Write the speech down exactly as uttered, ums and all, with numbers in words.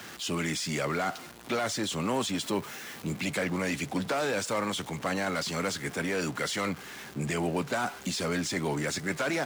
sobre si habla clases o no, si esto implica alguna dificultad. Hasta ahora nos acompaña la señora secretaria de Educación de Bogotá, Isabel Segovia. Secretaria,